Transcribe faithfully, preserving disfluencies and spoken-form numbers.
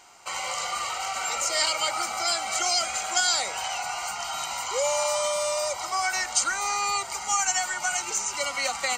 And say hi to my good friend, George Gray. Woo! Good morning, Drew. Good morning, everybody. This is going to be a fantastic